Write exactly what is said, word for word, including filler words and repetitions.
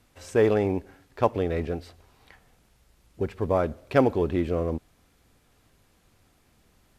saline coupling agents which provide chemical adhesion on them.